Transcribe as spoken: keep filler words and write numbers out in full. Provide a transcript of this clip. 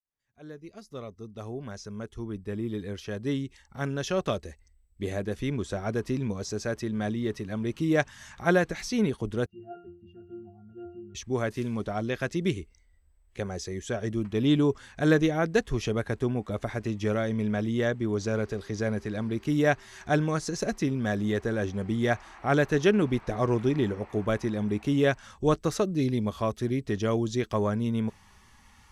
الذي أصدرت ضده ما سمته بالدليل الإرشادي عن نشاطاته بهدف مساعدة المؤسسات المالية الأمريكية على تحسين قدرتها باكتشاف المعاملات المشبوهة المتعلقة به، كما سيساعد الدليل الذي أعدته شبكة مكافحة الجرائم المالية بوزارة الخزانة الأمريكية المؤسسات المالية الأجنبية على تجنب التعرض للعقوبات الأمريكية والتصدي لمخاطر تجاوز قوانين